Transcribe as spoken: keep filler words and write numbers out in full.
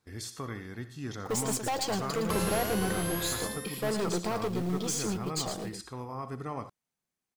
Questa specie ha tronco breve marro rosso e foglie dotate di lunghissimi piccioli.